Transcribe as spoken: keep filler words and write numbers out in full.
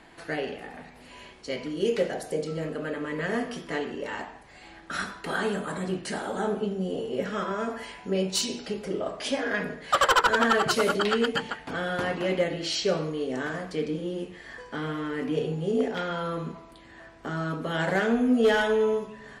prayer. Jadi tetap stay tune, jangan kemana-mana. Kita lihat apa yang ada di dalam ini, ha? Magic gitu loh kan. Ah, jadi uh, dia dari Xiaomi ya. Jadi uh, dia ini um, uh, barang yang